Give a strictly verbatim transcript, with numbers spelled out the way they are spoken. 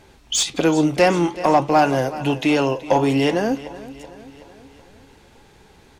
Si preguntem a la Plana d'Utiel o Villena,